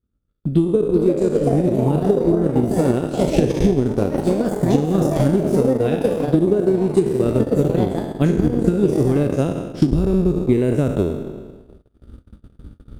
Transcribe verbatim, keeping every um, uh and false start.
दुर्गापूजेच्या पुढील महत्त्वपूर्ण दिवसाला षष्ठी म्हणतात, जेव्हा स्थानिक समुदाय दुर्गादेवीचे स्वागत करतो आणि उत्सवी सोहळ्याचा शुभारंभ केला जातो.